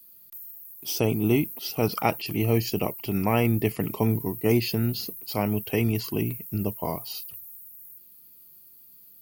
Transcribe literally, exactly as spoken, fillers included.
Saint Luke's has actually hosted up to nine different congregations simultaneously in the past.